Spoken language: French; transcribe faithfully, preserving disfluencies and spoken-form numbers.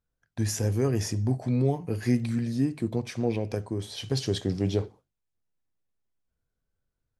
de saveur et c'est beaucoup moins régulier que quand tu manges un tacos. Je sais pas si tu vois ce que je veux dire.